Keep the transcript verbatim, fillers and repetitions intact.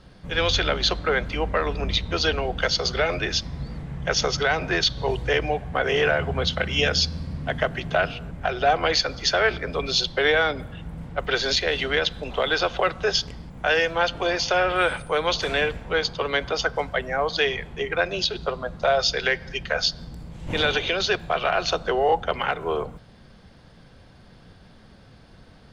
Tenemos el aviso preventivo para los municipios de Nuevo Casas Grandes, Casas Grandes, Cuauhtémoc, Madera, Gómez Farías, La Capital, Aldama y Santa Isabel, en donde se esperan la presencia de lluvias puntuales a fuertes. Además puede estar, podemos tener pues tormentas acompañados de, de granizo y tormentas eléctricas. En las regiones de Parral, Satebo, Camargo,